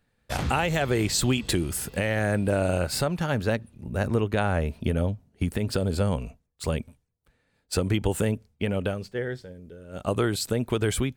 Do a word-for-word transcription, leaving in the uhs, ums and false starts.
I have a sweet tooth, and uh, sometimes that, that little guy, you know, he thinks on his own. It's like some people think, you know, downstairs, and uh, others think with their sweet